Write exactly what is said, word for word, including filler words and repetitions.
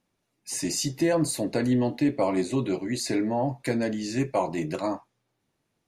Ces citernes sont alimentées par les eaux de ruissellement canalisées par des drains.